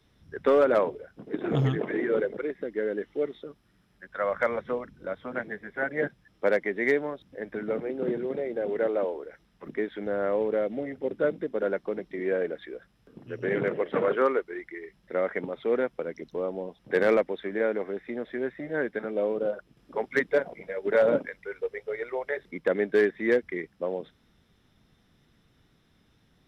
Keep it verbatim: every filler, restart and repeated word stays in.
de toda la obra. Eso es lo que le he pedido a la empresa, que haga el esfuerzo de trabajar las, las horas necesarias para que lleguemos entre el domingo y el lunes a inaugurar la obra, porque es una obra muy importante para la conectividad de la ciudad. Le pedí un esfuerzo mayor, le pedí que trabajen más horas para que podamos tener la posibilidad de los vecinos y vecinas de tener la obra completa, inaugurada entre el domingo y el lunes, y también te decía que vamos